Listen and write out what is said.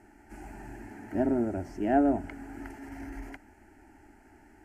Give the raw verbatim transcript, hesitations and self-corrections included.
Perro desgraciado.